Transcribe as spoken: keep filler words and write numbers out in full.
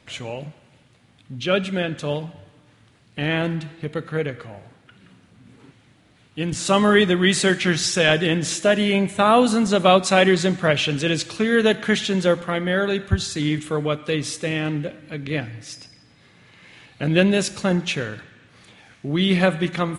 judgmental, and hypocritical. In summary, the researchers said, in studying thousands of outsiders' impressions, it is clear that Christians are primarily perceived for what they stand against. And then this clincher. We have become